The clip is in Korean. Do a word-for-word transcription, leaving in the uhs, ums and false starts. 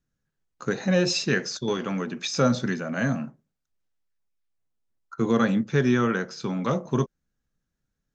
그 헤네시 엑소 이런 거 이제 비싼 술이잖아요. 그거랑 임페리얼 엑소인가? 그렇게